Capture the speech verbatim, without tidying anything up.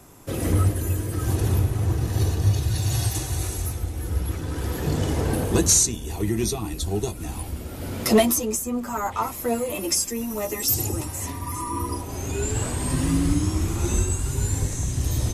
Let's see how your designs hold up now. Commencing SimCar off-road and extreme weather sequence.